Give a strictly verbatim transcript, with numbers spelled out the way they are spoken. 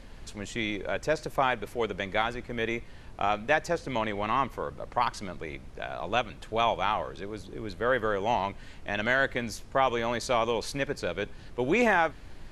When she uh, testified before the Benghazi committee, uh, that testimony went on for approximately uh, eleven, twelve hours. It was, it was very, very long, and Americans probably only saw little snippets of it. But we have